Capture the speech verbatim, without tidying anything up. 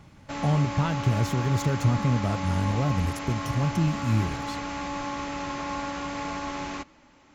On the podcast, we're going to start talking about nine eleven. It's been twenty years.